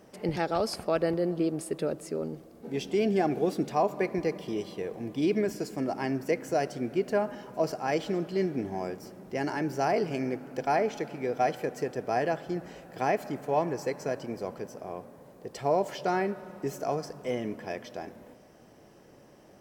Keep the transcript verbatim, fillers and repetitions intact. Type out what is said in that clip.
in herausfordernden Lebenssituationen. Wir stehen hier am großen Taufbecken der Kirche. Umgeben ist es von einem sechsseitigen Gitter aus Eichen- und Lindenholz. Der an einem Seil hängende, dreistöckige, reich verzierte Baldachin greift die Form des sechsseitigen Sockels auf. Der Taufstein ist aus Elmkalkstein.